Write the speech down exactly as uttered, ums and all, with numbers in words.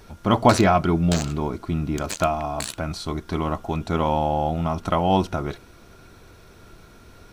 Però qua si apre un mondo e quindi in realtà penso che te lo racconterò un'altra volta perché